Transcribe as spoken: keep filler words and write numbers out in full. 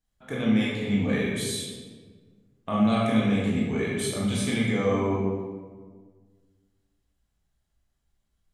Gonna make any waves. I'm not gonna make any waves. I'm just gonna go